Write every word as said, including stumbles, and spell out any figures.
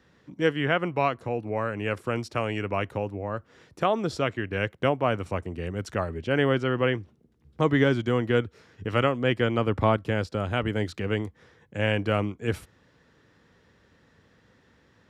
If you haven't bought Cold War and you have friends telling you to buy Cold War, tell them to suck your dick. Don't buy the fucking game. It's garbage. Anyways, everybody, hope you guys are doing good. If I don't make another podcast, uh, happy Thanksgiving. And um, if...